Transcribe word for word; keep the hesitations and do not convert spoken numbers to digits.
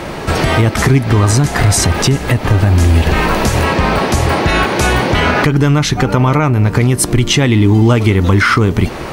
и открыть глаза красоте этого мира. Когда наши катамараны наконец причалили у лагеря Большое Прикрытие,